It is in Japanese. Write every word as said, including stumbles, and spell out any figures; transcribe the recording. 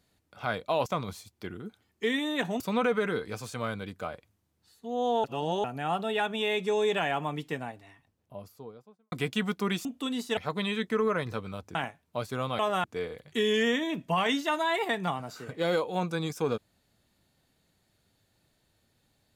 はい。あ、したの知ってる？ええー、ほんそのレベル、安島屋の理解。そうだね。あの闇営業以来あんま見てないね。あ、そう。安島激太りし本当に知らひゃくにじゅっキロぐらいに多分なってる。はい。あ、知らない。知らないって。ええー、倍じゃない？変な話。いやいや、本当にそうだ。